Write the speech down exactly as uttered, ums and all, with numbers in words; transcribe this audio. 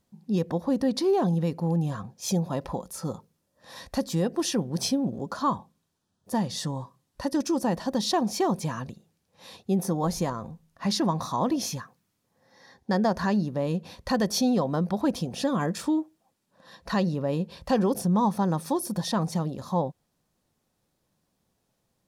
也不会对这样一位姑娘心怀叵测。她绝不是无亲无靠，再说她就住在她的上校家里，因此我想还是往好里想。难道她以为她的亲友们不会挺身而出？她以为她如此冒犯了夫子的上校以后，